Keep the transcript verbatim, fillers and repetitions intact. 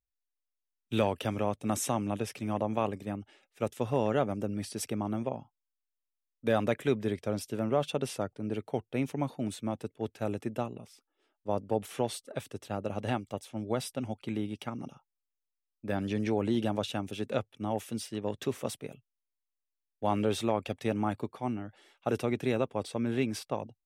Lagkamraterna samlades kring Adam Wallgren för att få höra vem den mystiske mannen var. Det enda klubbdirektören Steven Rush hade sagt under det korta informationsmötet på hotellet i Dallas var att Bob Frost efterträdare hade hämtats från Western Hockey League i Kanada. Den juniorligan var känd för sitt öppna, offensiva och tuffa spel. Wonders lagkapten Mike O'Connor hade tagit reda på att Samuel Ringstad,